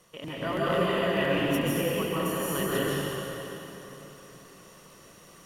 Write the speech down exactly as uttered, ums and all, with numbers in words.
in early